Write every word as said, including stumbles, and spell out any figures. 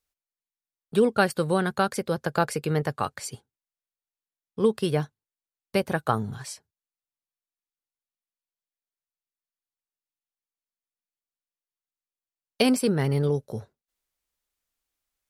Julkaistu vuonna kaksituhattakaksikymmentäkaksi. Lukija Petra Kangas. Ensimmäinen luku.